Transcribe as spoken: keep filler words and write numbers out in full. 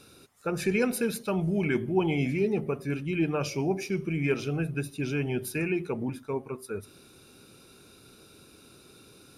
Конференции в Стамбуле, Бонне и Вене подтвердили нашу общую приверженность достижению целей Кабульского процесса.